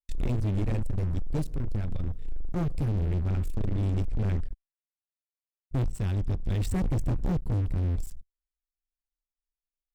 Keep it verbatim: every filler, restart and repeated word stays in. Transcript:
pénzügyi rendszer egyik központjában, a Canary Wharfon nyílik meg. Összeállította és szerkesztette a Conquerors.